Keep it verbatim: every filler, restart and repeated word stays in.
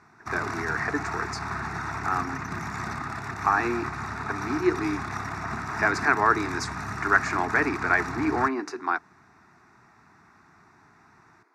that we are headed towards, um, I immediately, I was kind of already in this direction already, but I reoriented my